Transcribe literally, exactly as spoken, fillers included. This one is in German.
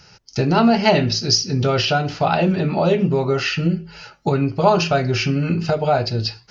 Der Name Helms ist in Deutschland vor allem im Oldenburgischen und Braunschweigischen verbreitet.